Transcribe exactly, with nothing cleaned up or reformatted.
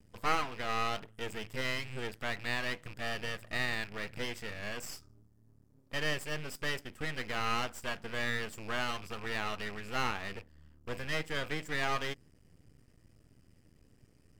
The final god is a king who is pragmatic, competitive, and rapacious. It is in the space between the gods that the various realms of reality reside, with the nature of each reality